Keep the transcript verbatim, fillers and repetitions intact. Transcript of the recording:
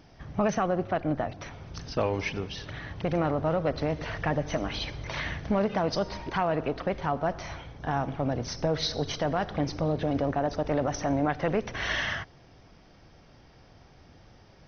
მოგესალმებით ბატონო დავით. Საუბრობს. დიდი მადლობა რომ გვეწვიეთ გადაცემაში. მოდით დავიწყოთ მთავარი კითხვით ალბათ, რომელიც ბევრს უჩნდება თქვენს ბოლოდროინდელ გადაწყვეტილებასთან მიმართებით.